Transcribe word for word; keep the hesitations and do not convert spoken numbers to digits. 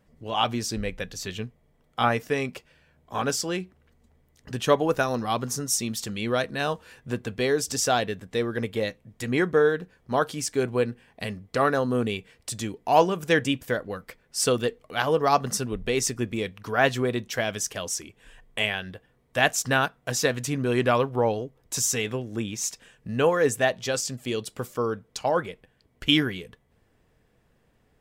will obviously make that decision. I think, honestly, the trouble with Allen Robinson seems to me right now that the Bears decided that they were going to get Damiere Byrd, Marquise Goodwin, and Darnell Mooney to do all of their deep threat work so that Allen Robinson would basically be a graduated Travis Kelce. And that's not a seventeen million dollars role, to say the least, nor is that Justin Fields' preferred target, period.